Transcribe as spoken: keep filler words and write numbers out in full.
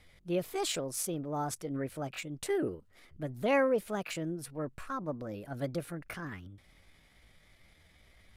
The officials seemed lost in reflection too, but their reflections were probably of a different kind.